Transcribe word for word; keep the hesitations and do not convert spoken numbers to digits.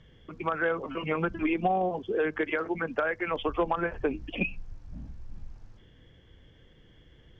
La última reunión que tuvimos, eh, quería argumentar que nosotros más le